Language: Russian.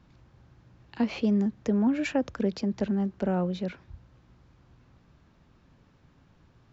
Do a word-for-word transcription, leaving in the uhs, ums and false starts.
афина ты можешь открыть интернет браузер